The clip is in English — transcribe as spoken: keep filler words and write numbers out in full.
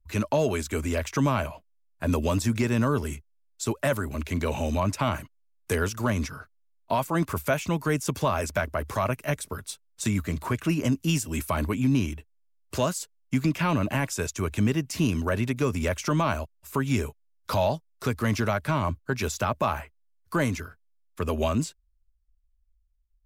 can always go the extra mile, and the ones who get in early so everyone can go home on time. There's Grainger, offering professional-grade supplies backed by product experts so you can quickly and easily find what you need. Plus, you can count on access to a committed team ready to go the extra mile for you. Call, click Grainger dot com, or just stop by. Grainger, for the ones